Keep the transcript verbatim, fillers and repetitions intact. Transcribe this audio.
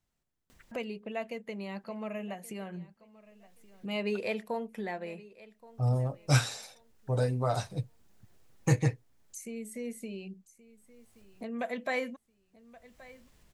Película que tenía como relación. Me vi El Cónclave. Ah, por ahí va. Sí, sí, sí. El, ma- el país